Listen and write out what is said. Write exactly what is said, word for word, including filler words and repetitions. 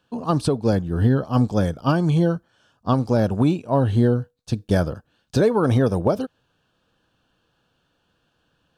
I'm so glad you're here. I'm glad I'm here. I'm glad we are here together. Today we're going to hear the weather.